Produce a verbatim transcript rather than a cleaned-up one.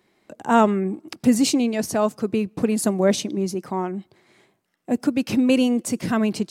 um, positioning yourself could be putting some worship music on. It could be committing to coming to